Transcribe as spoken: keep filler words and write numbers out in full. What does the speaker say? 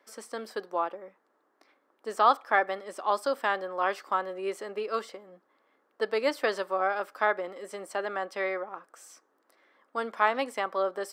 systems with water. Dissolved carbon is also found in large quantities in the ocean. The biggest reservoir of carbon is in sedimentary rocks. One prime example of this